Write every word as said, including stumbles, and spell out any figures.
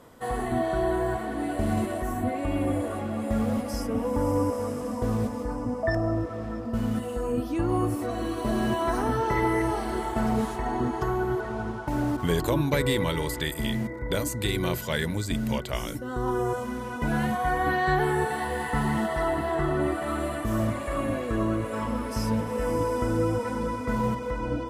Willkommen bei gamerlos punkt de, das gamerfreie Musikportal.